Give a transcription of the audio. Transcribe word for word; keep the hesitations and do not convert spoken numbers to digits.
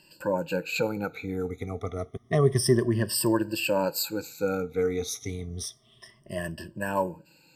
project showing up here. We can open it up and we can see that we have sorted the shots with uh, various themes. And now